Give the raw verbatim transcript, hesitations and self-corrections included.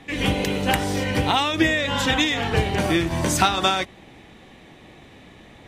아멘. 주님, 사막